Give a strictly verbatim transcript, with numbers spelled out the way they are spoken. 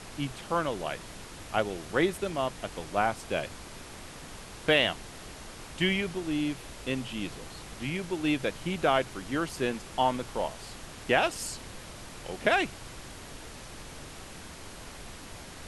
eternal life. I will raise them up at the last day. Bam. Do you believe in Jesus? Do you believe that he died for your sins on the cross? Yes? Okay.